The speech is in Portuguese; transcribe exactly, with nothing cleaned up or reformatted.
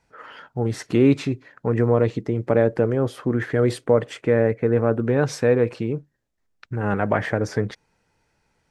um skate. Onde eu moro aqui tem praia também. O surf é um esporte que é, que é levado bem a sério aqui na, na Baixada Santista.